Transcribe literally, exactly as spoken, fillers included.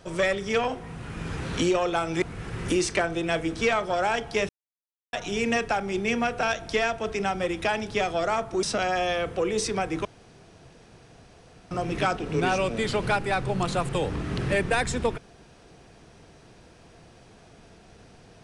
Το Βέλγιο, η Ολλανδία, η σκανδιναβική αγορά και είναι τα μηνύματα και από την αμερικάνικη αγορά που είναι πολύ σημαντικό οικονομικά του τουρισμού. Να ρωτήσω κάτι ακόμα σε αυτό. Εντάξει το